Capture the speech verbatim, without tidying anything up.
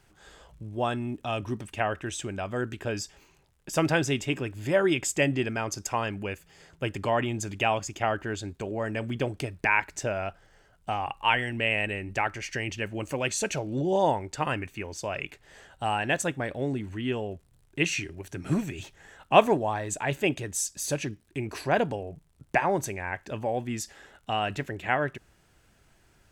one uh, group of characters to another, because sometimes they take like very extended amounts of time with like the Guardians of the Galaxy characters and Thor, and then we don't get back to uh, Iron Man and Doctor Strange and everyone for like such a long time, it feels like. Uh, and that's like my only real issue with the movie. Otherwise, I think it's such an incredible balancing act of all these uh, different characters.